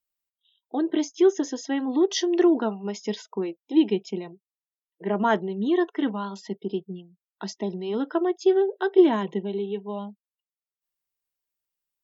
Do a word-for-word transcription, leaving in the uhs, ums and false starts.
Он простился со своим лучшим другом в мастерской, двигателем. Громадный мир открывался перед ним. Остальные локомотивы оглядывали его.